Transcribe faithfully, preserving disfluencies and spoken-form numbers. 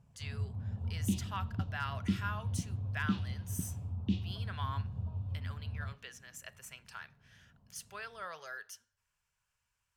do is talk about how to balance being a mom and owning your own business at the same time. Spoiler alert,